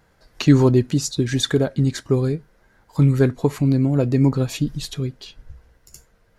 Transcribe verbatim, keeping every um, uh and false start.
qui ouvre des pistes jusque-là inexplorées, renouvelle profondément la démographie historique.